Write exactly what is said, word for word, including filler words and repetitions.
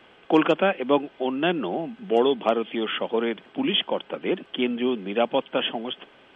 কলকাতা এবং অন্যান্য বড় ভারতীয় শহরের পুলিশ কর্তাদের কেন্দ্রীয় নিরাপত্তা সংস্থা